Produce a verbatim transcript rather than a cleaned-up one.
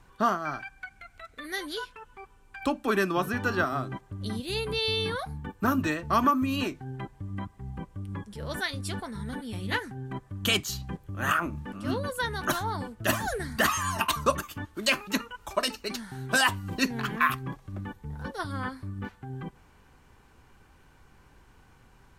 はあ、何？トッポ入れんの忘れたじゃん。入れねえよ。なんで？甘み。餃子にチョコの甘みはいらん。ケチ。餃子の皮を食うな。これで。やだ。